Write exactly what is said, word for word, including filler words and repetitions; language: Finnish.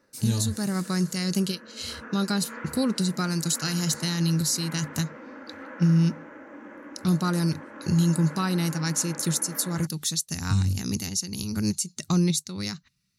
Ihan superhyvä pointti ja jotenkin mä oon kans kuullut tosi paljon tosta aiheesta ja niinku siitä, että mm, on paljon niinku paineita vaikka siitä, just siitä suorituksesta ja, mm. ja miten se niinku nyt sitten onnistuu ja